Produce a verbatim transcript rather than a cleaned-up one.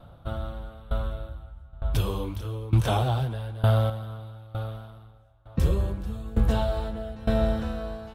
Dum dum da na na.